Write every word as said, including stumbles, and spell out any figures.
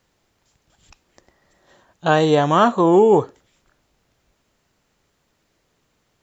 а я могу